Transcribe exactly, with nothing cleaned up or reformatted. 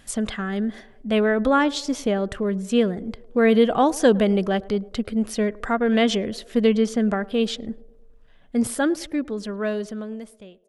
some time, they were obliged to sail towards Zealand, where it had also been neglected to concert proper measures for their disembarkation, and some scruples arose among the states.